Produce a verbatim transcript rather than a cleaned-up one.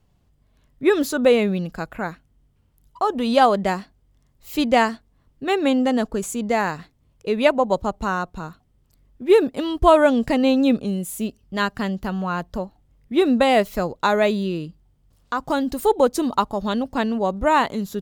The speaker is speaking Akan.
Wiem so bɛyɛ nwini kakra. Odu yaw da, fida, memenda na kwasi da a, ewia bɔbɔ papaapa. Wiem mpo renka n'enyim nsi na akantam atɔ. Wiem bɛyɛ fɛw ara yie. Akwantufo botum akɔhwane kwan wɔ bra a nsu